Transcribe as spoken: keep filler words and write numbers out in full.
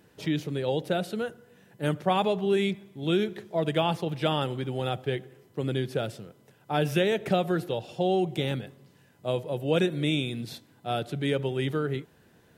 choose from the Old Testament, and probably Luke or the Gospel of John will be the one I picked from the New Testament. Isaiah covers the whole gamut of, of what it means uh, to be a believer. He,